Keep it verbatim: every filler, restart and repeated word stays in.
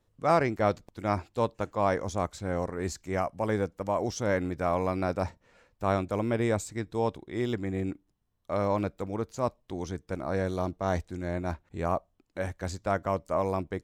Väärinkäytettynä totta kai osakseen on riski ja valitettava usein, mitä ollaan näitä, tai on täällä mediassakin tuotu ilmi, niin onnettomuudet sattuu sitten ajellaan päihtyneenä ja ehkä sitä kautta ollaan